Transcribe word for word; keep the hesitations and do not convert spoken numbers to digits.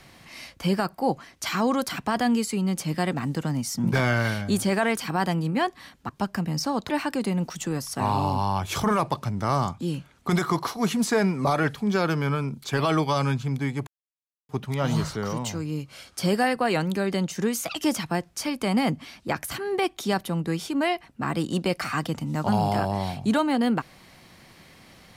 돼갖고 좌우로 잡아당길 수 있는 재갈을 만들어냈습니다. 네. 이 재갈을 잡아당기면 압박하면서 토를 하게 되는 구조였어요. 아, 혀를 압박한다? 예. 근데 그 크고 힘센 말을 통제하려면은 재갈로 가는 힘도 이게 보통이 아니겠어요. 어, 그렇죠. 예. 재갈과 연결된 줄을 세게 잡아챌 때는 약 삼백 기압 정도의 힘을 말의 입에 가하게 된다고 합니다. 아. 이러면은